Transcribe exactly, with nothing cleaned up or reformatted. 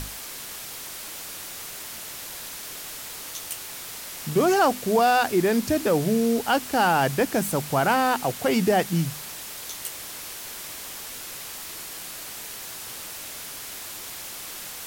Doya kuwa idan ta dahu aka daka sakwara akwai daɗi.